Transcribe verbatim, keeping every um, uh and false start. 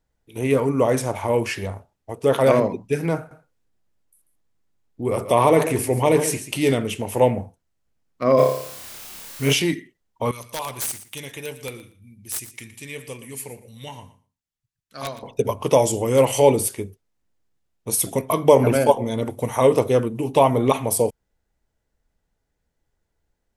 اللي هي قول له عايزها الحواوشي يعني، حط لك عليها حته اه. دهنه ويقطعها لك، يفرمها لك سكينه مش مفرمه. اه. ماشي. هو يقطعها بالسكينه كده، يفضل بالسكينتين يفضل يفرم امها لحد ما اه. تبقى قطع صغيره خالص كده، بس تكون اكبر من تمام. الفرن يعني، بتكون حلاوتها كده بتدوق طعم اللحمه صافي.